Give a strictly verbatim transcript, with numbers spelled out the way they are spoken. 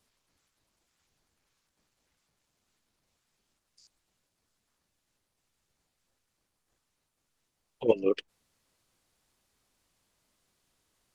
Olur.